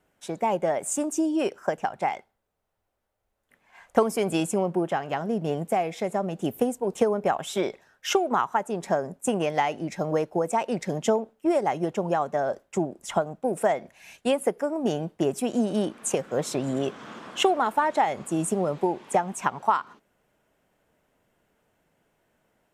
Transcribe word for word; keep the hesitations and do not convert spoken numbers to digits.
时代的新机遇和挑战。通讯及新闻部长杨立明在社交媒体 Facebook 贴文表示，数码化进程近年来已成为国家议程中越来越重要的组成部分，因此更名别具意义，切合时宜。数码发展及新闻部将强化